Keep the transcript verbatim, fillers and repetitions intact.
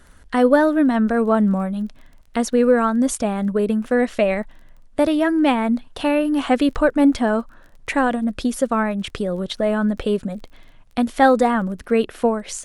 I well remember one morning, as we were on the stand waiting for a fare, that a young man, carrying a heavy portmanteau, trod on a piece of orange peel which lay on the pavement, and fell down with great force.